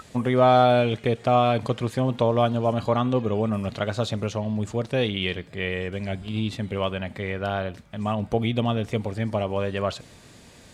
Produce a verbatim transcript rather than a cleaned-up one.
Un rival que está en construcción, todos los años va mejorando, pero bueno, en nuestra casa siempre somos muy fuertes y el que venga aquí siempre va a tener que dar un poquito más del cien por cien para poder llevarse.